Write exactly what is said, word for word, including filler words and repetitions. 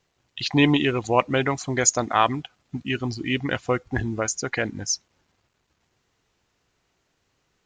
Ich nehme Ihre Wortmeldung von gestern Abend und Ihren soeben erfolgten Hinweis zur Kenntnis.